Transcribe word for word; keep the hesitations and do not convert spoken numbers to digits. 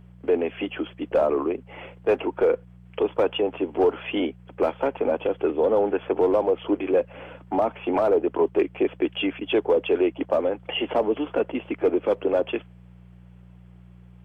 beneficiu spitalului, pentru că toți pacienții vor fi plasați în această zonă unde se vor lua măsurile maximale de protecție specifice cu acele echipamente și s-a văzut statistică, de fapt, în acest